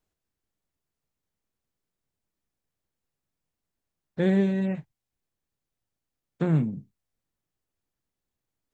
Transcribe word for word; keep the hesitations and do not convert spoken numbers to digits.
ええ、うん。